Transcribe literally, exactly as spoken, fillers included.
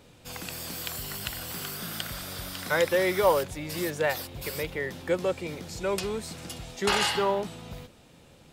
Alright, there you go. It's easy as that. You can make your good looking snow goose, chewy snow,